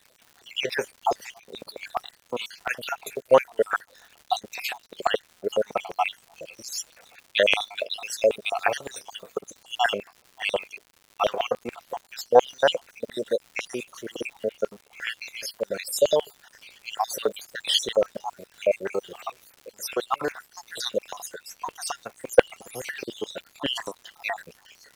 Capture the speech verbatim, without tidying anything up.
because of English, I'm not more aware of the like within my life is, and so I have been for the time, and I want to be focused more on that, and give it a clearly open just for myself, and also just to share my really love. And this was under the process, focus on the things that I'm really able to appreciate, and